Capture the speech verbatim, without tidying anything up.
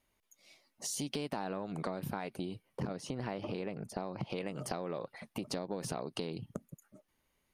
司機大佬唔該快啲，頭先喺喜靈洲喜靈洲路跌左部手機